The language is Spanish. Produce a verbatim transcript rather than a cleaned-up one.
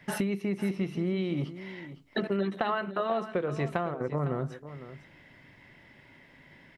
Sí, sí, sí, sí, sí. Pues no estaban todos, pero sí estaban algunos.